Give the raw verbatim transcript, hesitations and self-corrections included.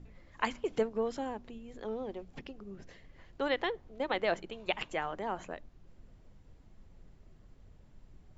I think it's damn gross ah please ugh damn freaking gross no that time then my dad was eating 鸭脚 then I was like